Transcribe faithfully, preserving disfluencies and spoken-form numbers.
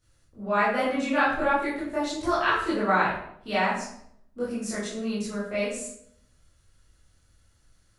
"Why then did you not put off your confession till after the ride?" he asked, looking searchingly into her face.